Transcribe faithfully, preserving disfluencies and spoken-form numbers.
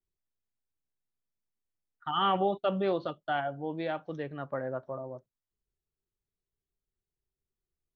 हाँ वो सब भी हो सकता है, वो भी आपको देखना पड़ेगा थोड़ा बहुत।